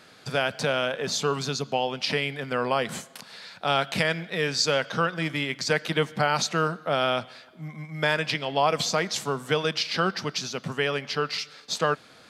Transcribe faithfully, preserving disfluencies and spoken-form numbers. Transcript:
that uh, it serves as a ball and chain in their life. Uh, Ken is uh, currently the executive pastor, uh, managing a lot of sites for Village Church, which is a prevailing church start